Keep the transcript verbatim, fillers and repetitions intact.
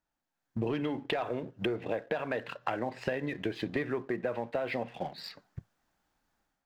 Bruno Caron devrait permettre à l'enseigne de se développer davantage en France.